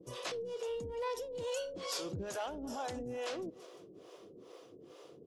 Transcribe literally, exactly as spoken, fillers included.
ಸುಖದ ಮಳೆ